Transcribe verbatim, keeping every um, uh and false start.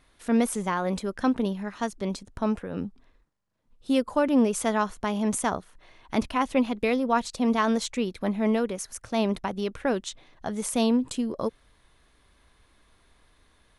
for Missus Allen to accompany her husband to the pump room. He accordingly set off by himself, and Catherine had barely watched him down the street when her notice was claimed by the approach of the same two